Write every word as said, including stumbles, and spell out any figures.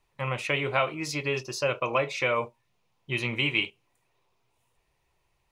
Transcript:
And I'm going to show you how easy it is to set up a light show using Vivi.